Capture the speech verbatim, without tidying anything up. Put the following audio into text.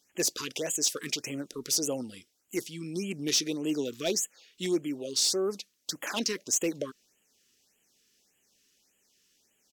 This podcast is for entertainment purposes only. If you need Michigan legal advice, you would be well served to contact the State Bar.